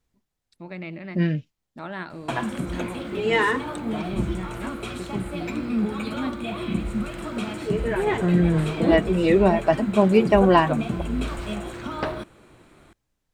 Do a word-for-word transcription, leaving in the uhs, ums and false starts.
Một cái này nữa này. Ừ. Đó là ở Hà Nội. Gì ạ? Ừ, là tôi hiểu rồi, bà thích không khí trong lành.